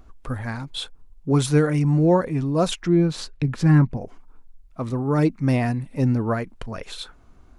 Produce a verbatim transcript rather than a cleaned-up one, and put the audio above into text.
perhaps, was there a more illustrious example of the right man in the right place?